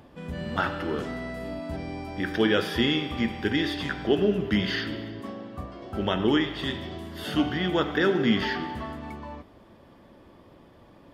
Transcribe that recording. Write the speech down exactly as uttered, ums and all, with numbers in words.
mato-a. E foi assim que, triste como um bicho, uma noite subiu até o nicho